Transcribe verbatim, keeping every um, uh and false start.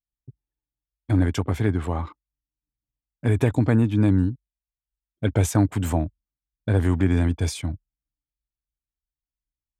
Et on n'avait toujours pas fait les devoirs. Elle était accompagnée d'une amie. Elle passait en coup de vent. Elle avait oublié des invitations.